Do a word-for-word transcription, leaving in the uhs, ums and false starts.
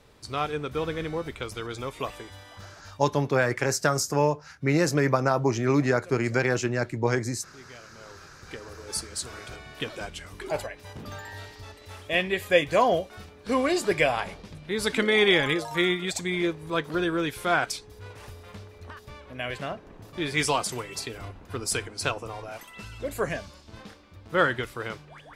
It's not in the building anymore because there was no Fluffy. O tomto je aj kresťanstvo. My nie sme iba nábožní ľudia, ktorí veria, že nejaký Boh existuje. That's right. And if they don't, who is the guy? He's a comedian. He's he used to be like really really fat. And now he's not? He's, he's lost weight, you know, for the sake of his health and all that. Good for him. Very good for him.